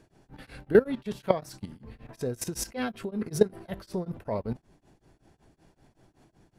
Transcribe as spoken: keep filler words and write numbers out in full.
Barry Jashkowski says Saskatchewan is an excellent province